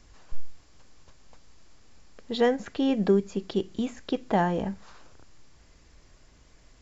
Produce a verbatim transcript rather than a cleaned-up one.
женские дутики из китая